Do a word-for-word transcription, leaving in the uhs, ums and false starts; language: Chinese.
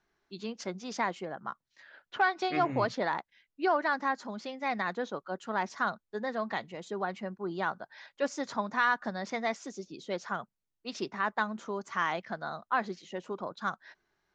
已经沉寂下去了嘛，突然间又火起来，又让他重新再拿这首歌出来唱的那种感觉是完全不一样的。就是从他可能现在四十几岁唱，比起他当初才可能二十几岁出头唱，